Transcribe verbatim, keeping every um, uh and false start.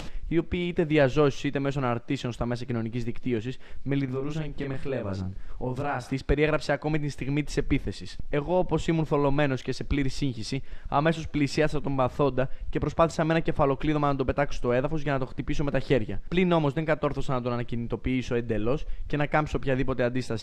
οι οποίοι είτε διαζώσεις είτε μέσω αναρτήσεων στα μέσα κοινωνικής δικτύωσης με λιδωρούσαν και με χλέβαζαν. Ο δράστης περιέγραψε ακόμη την στιγμή της επίθεσης. Εγώ, όπως ήμουν θολωμένος και σε πλήρη σύγχυση, αμέσως πλησίασα τον παθόντα και προσπάθησα με ένα κεφαλοκλείδωμα να τον πετάξω στο έδαφος για να το χτυπήσω με τα χέρια. Πλην όμως δεν κατόρθωσα να τον ανακινητοποιήσω εντελώς και να κάμψω οποιαδήποτε αντίσταση